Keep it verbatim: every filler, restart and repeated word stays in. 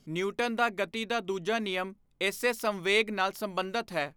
Newton ਦਾ ਗਤੀ ਦਾ ਦੂਜਾ ਨਿਯਮ ਇਸੇ ਸੰਵੇਗ ਨਾਲ ਸਬੰਧਤ ਹੈ।